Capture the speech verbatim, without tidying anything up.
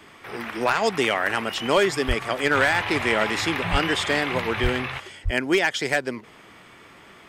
loud they are and how much noise they make, how interactive they are. They seem to understand what we're doing. And we actually had them